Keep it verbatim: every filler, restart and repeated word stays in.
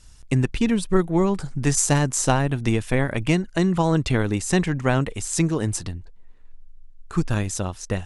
In the Petersburg world, this sad side of the affair again involuntarily centered round a single incident: Kutaisov's death.